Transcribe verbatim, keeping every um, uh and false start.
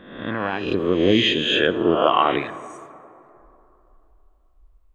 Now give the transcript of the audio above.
interactive relationship with the audience.